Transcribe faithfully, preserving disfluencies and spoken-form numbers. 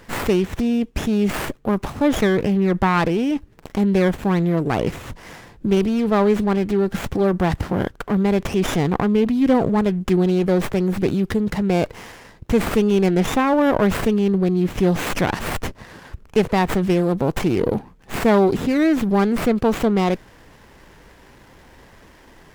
safety, peace, or pleasure in your body, and therefore in your life. Maybe you've always wanted to explore breathwork or meditation, or maybe you don't want to do any of those things, but you can commit to singing in the shower or singing when you feel stressed, if that's available to you. So here is one simple somatic